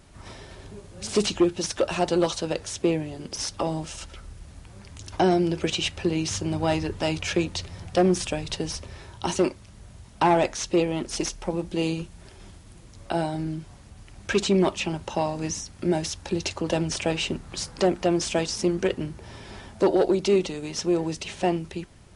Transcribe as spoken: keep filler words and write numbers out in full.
Citigroup has got, had a lot of experience of um, the British police and the way that they treat demonstrators. I think our experience is probably um, pretty much on a par with most political demonstration, de- demonstrators in Britain. But what we do do is we always defend people.